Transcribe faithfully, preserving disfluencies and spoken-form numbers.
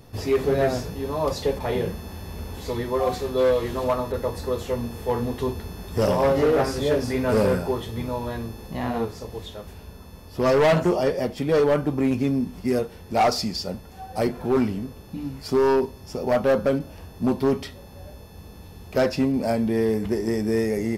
C F L yeah. is, you know, a step higher. So we were also the, you know, one of the top scorers from for Muthoot. Yeah. So how has the transition yes. been under yeah. Coach Bino and yeah. the support staff? So I want to, I actually I want to bring him here last season. I called him. Hmm. So, so what happened? Muthoot catch him and uh, they, they, they,